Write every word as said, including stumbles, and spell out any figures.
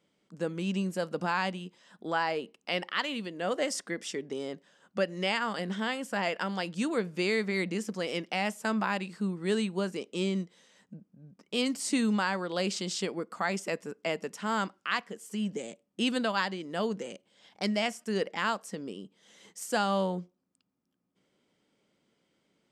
the meetings of the body. Like, and I didn't even know that scripture then. But now in hindsight, I'm like, you were very, very disciplined. And as somebody who really wasn't in into my relationship with Christ at the at the time, I could see that, even though I didn't know that. And that stood out to me. So